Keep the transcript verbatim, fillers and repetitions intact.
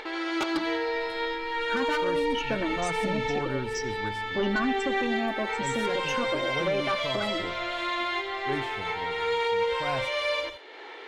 Had our instruments committed it, we might have been able to see the trouble way back when. Racial borders and class